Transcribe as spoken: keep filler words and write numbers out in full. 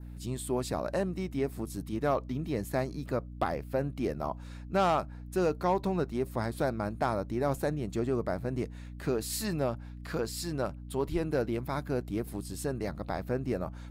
已经缩小了 ，A M D 跌幅只跌掉 零点三一 个百分点哦。那这个高通的跌幅还算蛮大的，跌到 三点九九 个百分点。可是呢，可是呢，昨天的联发科跌幅只剩两个百分点了。